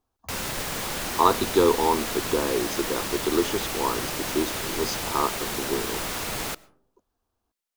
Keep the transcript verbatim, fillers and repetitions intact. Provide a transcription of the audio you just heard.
I could go on for days about the delicious wines produced in this part of the world.